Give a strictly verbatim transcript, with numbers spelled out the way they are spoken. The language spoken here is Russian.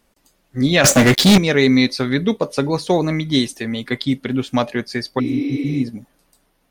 Неясно, какие меры имеются в виду под согласованными действиями и какие предусматривается использовать механизмы.